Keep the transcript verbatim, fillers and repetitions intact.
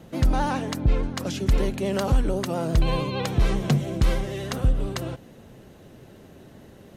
Cause you've taken all over me.